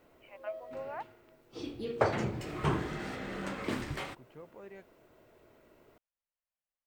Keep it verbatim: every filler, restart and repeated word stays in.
¿En algún lugar? ¿Escuchó? Podría